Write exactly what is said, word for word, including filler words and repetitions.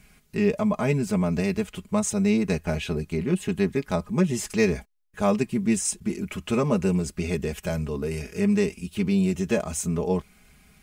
E, ama aynı zamanda hedef tutmazsa neyi de karşılık geliyor? Sürdürülebilir kalkınma riskleri. Kaldı ki biz bir, tutturamadığımız bir hedeften dolayı hem de iki bin yedide aslında or